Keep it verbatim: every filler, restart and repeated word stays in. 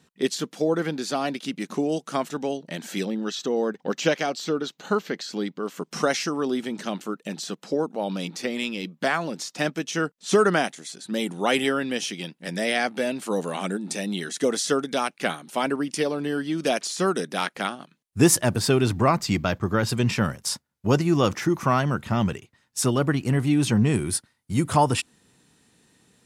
It's supportive and designed to keep you cool, comfortable, and feeling restored. Or check out Serta's Perfect Sleeper for pressure-relieving comfort and support while maintaining a balanced temperature. Serta mattresses made right here in Michigan, and they have been for over one hundred ten years. Go to Serta dot com. Find a retailer near you. That's Serta dot com. This episode is brought to you by Progressive Insurance. Whether you love true crime or comedy, celebrity interviews or news, you call the